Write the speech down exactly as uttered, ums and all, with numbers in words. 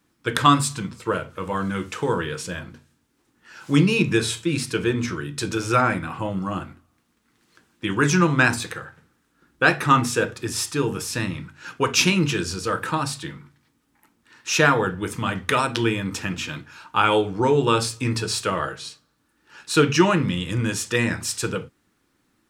the constant threat of our notorious end. We need this feast of injury to design a home run. The original massacre, that concept is still the same. What changes is our costume. Showered with my godly intention, I'll roll us into stars. So join me in this dance to the